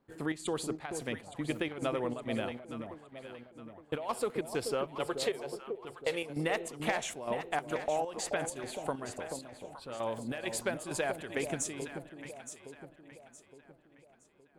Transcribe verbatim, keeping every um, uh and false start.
three sources of passive income. If you can think of another one, let me know. It also consists of, number two, any net cash flow after all expenses from rentals. So net expenses after vacancy.